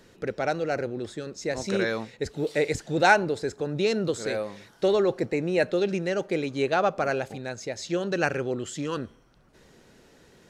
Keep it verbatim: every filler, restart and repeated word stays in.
preparando la revolución, si así, no escu escudándose, escondiéndose, no todo lo que tenía, todo el dinero que le llegaba para la financiación de la revolución.